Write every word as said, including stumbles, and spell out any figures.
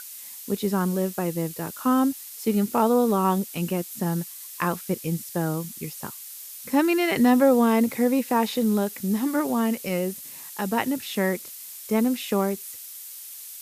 which is on live by viv dot com, so you can follow along and get some outfit inspo yourself. Coming in at number one, curvy fashion look number one is a button-up shirt, denim shorts,